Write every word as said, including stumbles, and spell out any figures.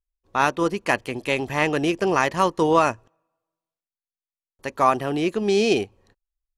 ปลาตัวที่กัดเก่งๆแพงกว่านี้ตั้งหลายเท่าตัวแต่ก่อนแถวนี้ก็มี